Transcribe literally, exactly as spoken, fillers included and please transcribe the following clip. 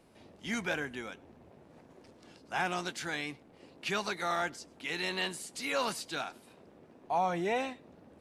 You better do it. Land on the train, kill the guards, get in and steal the stuff. Oh, yeah?